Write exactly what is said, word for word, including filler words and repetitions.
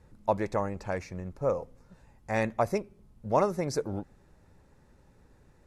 object orientation in Perl. And I think one of the things that